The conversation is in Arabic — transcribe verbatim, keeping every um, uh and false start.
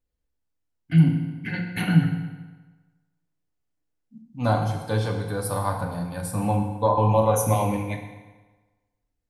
لا، ما شفتهاش قبل كده صراحة، يعني اصلا ممكن اول مرة اسمعه منك.